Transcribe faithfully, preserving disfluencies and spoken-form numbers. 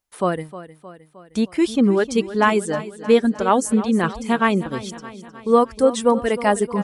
Die Küchenuhr tickt leise, während draußen die Nacht hereinbricht. Logo todos vão para casa com